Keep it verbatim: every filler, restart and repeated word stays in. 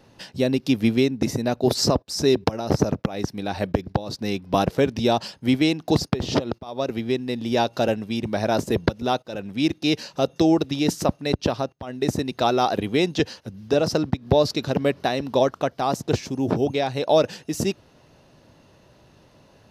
यानी कि विवेन दिसेना को सबसे बड़ा सरप्राइज मिला है। बिग बॉस ने एक बार फिर दिया विवेन को स्पेशल पावर। विवेन ने लिया करणवीर मेहरा से बदला, करणवीर के तोड़ दिए सपने, चाहत पांडे से निकाला रिवेंज। दरअसल बिग बॉस के घर में टाइम गॉड का टास्क शुरू हो गया है और इसी